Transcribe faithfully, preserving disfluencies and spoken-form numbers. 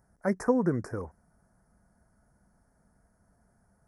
I told him to.